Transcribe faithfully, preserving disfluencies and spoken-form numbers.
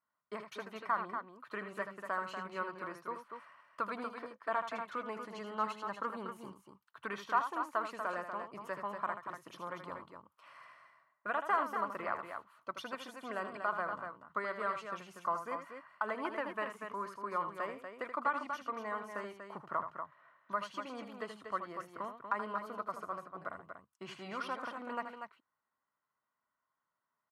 jak przed wiekami, którymi zachwycają się miliony turystów, to wynik raczej trudnej codzienności na prowincji, który z czasem stał się zaletą i cechą charakterystyczną regionu. Wracając do materiałów, to przede wszystkim len i bawełna. Pojawiają się też wiskozy, ale nie te w wersji połyskującej, tylko bardziej przypominającej kupro. Właściwie nie widać tu poliestru, ani mocno dopasowanych ubrań. Jeśli już natrafimy na